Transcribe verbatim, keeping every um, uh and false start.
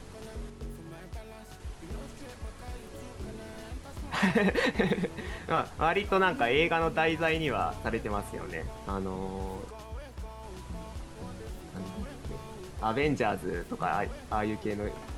まあ、割となんか映画の題材にはされてますよね。あのー、アベンジャーズとかああいう系の